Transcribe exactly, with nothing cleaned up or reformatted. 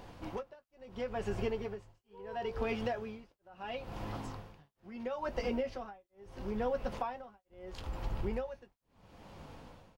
What that's going to give us is going to give us T. You know that equation that we use for the height? We know what the initial height is. We know what the final height is. We know what the